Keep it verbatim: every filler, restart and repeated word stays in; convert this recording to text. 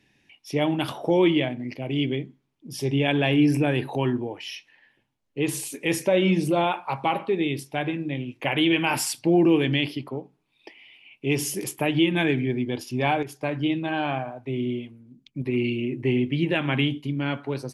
sea una joya en el Caribe, sería la isla de Holbox. Es esta isla, aparte de estar en el Caribe más puro de México, es, está llena de biodiversidad, está llena de, de- de vida marítima, puedes